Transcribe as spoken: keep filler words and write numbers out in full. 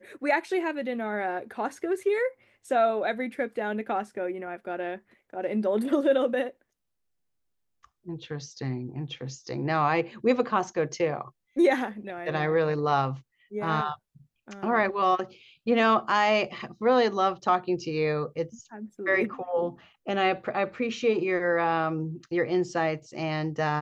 We actually have it in our uh, Costco's here. So every trip down to Costco, you know, I've gotta gotta indulge a little bit. Interesting, interesting. No, I we have a Costco too Yeah, no, I that I know. really love. Yeah. Um, all Um, right, well, you know, I really love talking to you. It's very absolutely. cool, and I, I appreciate your um, your insights and uh,